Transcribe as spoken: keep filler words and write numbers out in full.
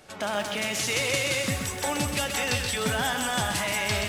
कैसे उनका दिल चुराना है।